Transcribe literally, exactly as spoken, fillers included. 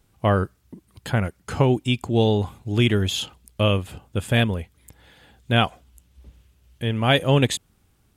are kind of co-equal leaders of the family. Now, in my own experience,